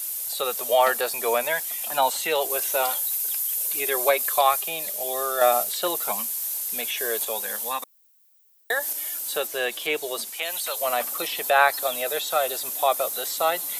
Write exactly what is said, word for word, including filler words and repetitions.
so that the water doesn't go in there, and I'll seal it with uh, either white caulking or uh, silicone to make sure it's all there. We'll have it here so that the cable is pinned, so that when I push it back on the other side, it doesn't pop out this side.